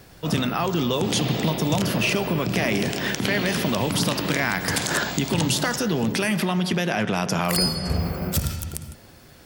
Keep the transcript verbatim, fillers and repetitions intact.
In een oude loods op het platteland van Tsjechoslowakije, ver weg van de hoofdstad Praag. Je kon hem starten door een klein vlammetje bij de uitlaat te houden.